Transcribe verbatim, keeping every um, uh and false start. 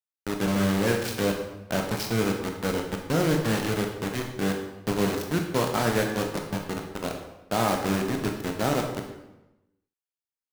Проведена версія поширити серед населення і розповісти доволі швидко, а як власне користуватися. Так, доведітися зараз.